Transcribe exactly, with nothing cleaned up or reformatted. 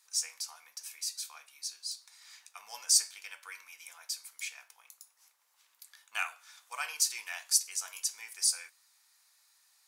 at the same time into three sixty-five users, and one that's simply going to bring me the item from SharePoint. Now, what I need to do next is I need to move this over